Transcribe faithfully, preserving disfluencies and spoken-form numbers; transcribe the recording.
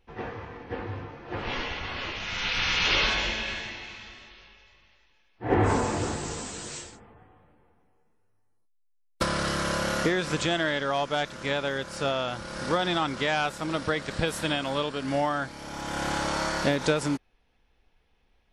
Here's the generator all back together. It's uh, running on gas. I'm going to break the piston in a little bit more. And it doesn't